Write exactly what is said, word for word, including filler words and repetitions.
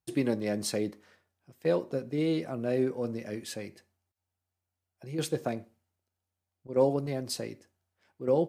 been on the inside have felt that they are now on the outside. And here's the thing, we're all on the inside. We're all